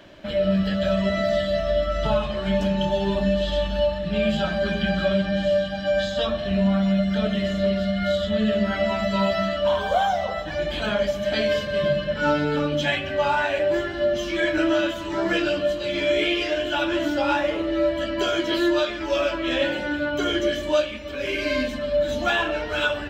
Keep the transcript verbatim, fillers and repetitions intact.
In the elves, battering the dwarves, knees up with the goats, suckling around the goddesses, swilling round my bowl. The claret's tasty. Come take the vibe. It's universal rhythms for you heathens up inside. So do just what you want, yeah. Do just what you please. Cause round and round